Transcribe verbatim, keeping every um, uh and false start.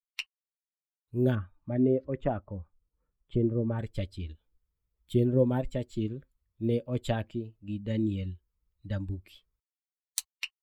Ng'a ma ne ochako chenro mar Churchill? Chenro mar Churchill ne ochaki gi Daniel Ndambuki.